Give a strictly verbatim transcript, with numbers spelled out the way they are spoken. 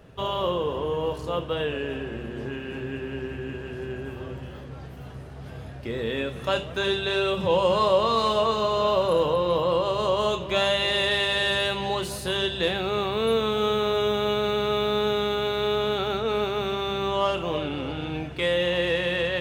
खबर के कत्ल हो गए मुस्लिम और उनके